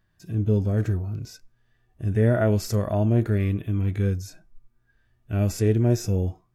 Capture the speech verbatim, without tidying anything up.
and build larger ones, and there I will store all my grain and my goods. And I will say to my soul,